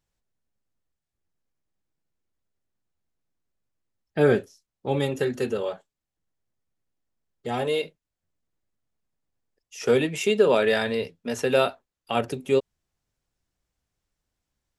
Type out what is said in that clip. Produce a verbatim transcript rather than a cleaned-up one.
Evet, o mentalite de var. Yani şöyle bir şey de var, yani mesela artık diyor